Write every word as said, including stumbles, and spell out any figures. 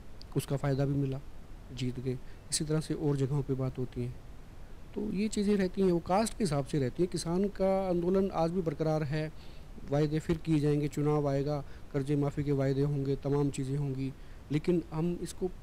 उसका फ़ायदा भी मिला, जीत गए। इसी तरह से और जगहों पे बात होती है। तो ये चीज़ें रहती हैं, वो कास्ट के हिसाब से रहती है। किसान का आंदोलन आज भी बरकरार है, वायदे फिर किए जाएंगे, चुनाव आएगा, कर्जे माफ़ी के वायदे होंगे, तमाम चीज़ें होंगी, लेकिन हम इसको